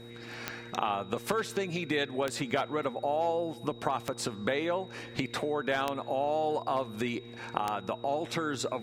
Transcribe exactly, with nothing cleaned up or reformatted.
Uh, the first thing he did was he got rid of all the prophets of Baal. He tore down all of the uh, the altars of